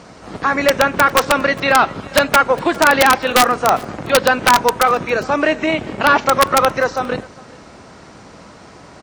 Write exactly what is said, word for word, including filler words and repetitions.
हामीले जनताको समृद्धि र जनताको खुशहाली हासिल गर्नु छ। त्यो जनताको प्रगति र समृद्धि, राष्ट्रको प्रगति र समृद्धि